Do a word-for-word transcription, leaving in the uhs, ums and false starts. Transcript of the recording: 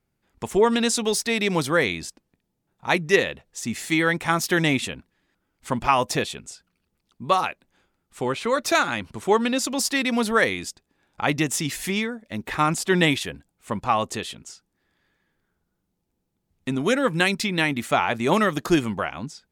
Before Municipal Stadium was raised, I did see fear and consternation from politicians. But for a short time before Municipal Stadium was raised, I did see fear and consternation from politicians. In the winter of nineteen ninety-five, the owner of the Cleveland Browns,